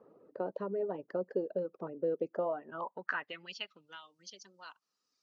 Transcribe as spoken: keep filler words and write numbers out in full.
ก็ถ้าไม่ไหวก็คือ เออ ปล่อยเบอร์ไปก่อนเนาะ โอกาสยังไม่ใช่ของเรา ไม่ใช่จังหวะ